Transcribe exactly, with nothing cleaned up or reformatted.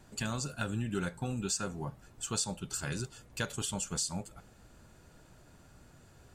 quinze avenue de la Combe de Savoie, soixante-treize, quatre cent soixante